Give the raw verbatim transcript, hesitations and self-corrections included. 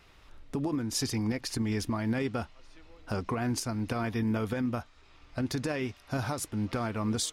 The woman sitting next to me is my neighbour. Her grandson died in November, and today her husband died on the street.